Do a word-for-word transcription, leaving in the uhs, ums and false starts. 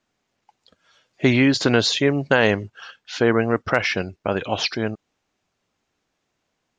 He used an assumed name, fearing repression by the Austrian authorities.